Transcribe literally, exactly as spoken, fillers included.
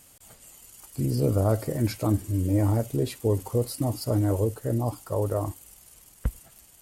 Diese Werke entstanden mehrheitlich wohl kurz nach seiner Rückkehr nach Gouda.